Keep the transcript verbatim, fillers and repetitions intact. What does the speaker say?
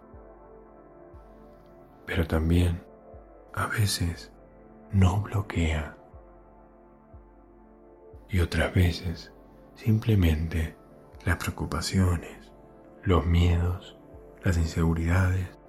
Pero también, a veces, no bloquea. Y otras veces, simplemente las preocupaciones, los miedos, las inseguridades